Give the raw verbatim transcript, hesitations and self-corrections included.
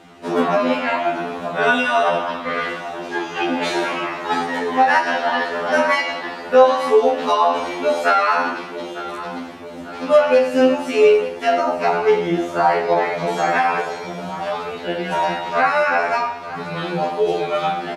โดยสูงของลูกสาวเมื่อเป็นซึมสีจะต้องกลับไปหยิบสายของของสายหน้าครับ